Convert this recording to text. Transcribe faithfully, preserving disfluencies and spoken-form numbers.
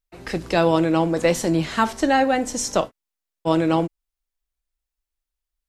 Could go on and on with this, and you have to know when to stop on and on.